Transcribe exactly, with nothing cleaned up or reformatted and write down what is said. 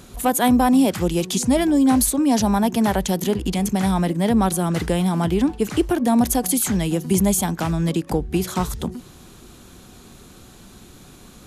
Կապված այն բանի հետ, որ երգիչները նույն ամսում միաժամանակ են առաջադրել իրենց մենահամերգները մարզահամերգային համալիրում եւ իբր դա մրցակցություն է եւ բիզնեսյան կանոնների կոպիտ խախտում։